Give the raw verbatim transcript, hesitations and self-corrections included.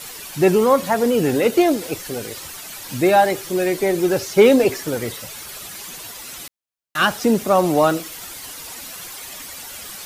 They do not have any relative acceleration. They are accelerated with the same acceleration as seen from one